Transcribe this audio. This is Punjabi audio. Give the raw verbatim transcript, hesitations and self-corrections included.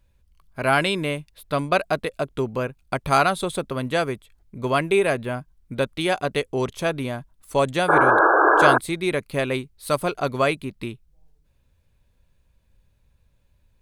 ਰਾਣੀ ਨੇ ਸਤੰਬਰ ਅਤੇ ਅਕਤੂਬਰ ਅਠਾਰਾਂ ਸੌ ਸਤਵੰਜਾ ਵਿੱਚ ਗੁਆਂਢੀ ਰਾਜਾਂ ਦਤੀਆ ਅਤੇ ਓਰਛਾ ਦੀਆਂ ਫੌਜਾਂ ਵਿਰੁੱਧ ਝਾਂਸੀ ਦੀ ਰੱਖਿਆ ਲਈ ਸਫ਼ਲ ਅਗਵਾਈ ਕੀਤੀ।